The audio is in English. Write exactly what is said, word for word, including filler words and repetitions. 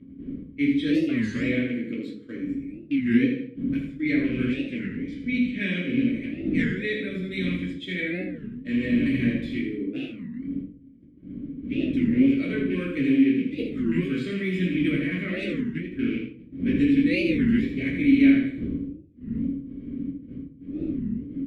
It's just my brain goes crazy. Right? A three-hour version of a race recap, and then I had to edit it, and I was in the office chair, and then I had to do other work, and then we did the pit crew. For some reason, we do a half hour show for pit crew, but then today we're just yakety yak.